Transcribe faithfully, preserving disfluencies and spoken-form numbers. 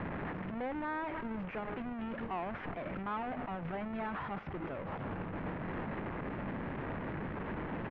Lola is dropping me off at Mount Alvernia Hospital.